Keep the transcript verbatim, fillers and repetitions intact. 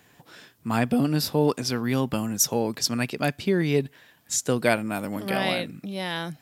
My bonus hole is a real bonus hole because when I get my period, I still got another one right. going. Yeah.